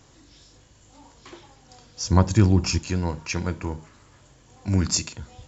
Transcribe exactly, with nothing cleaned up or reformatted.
смотри лучше кино чем это мультики